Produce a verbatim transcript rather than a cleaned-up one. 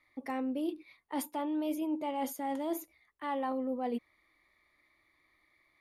en canvi, estan més interessades a la globalització.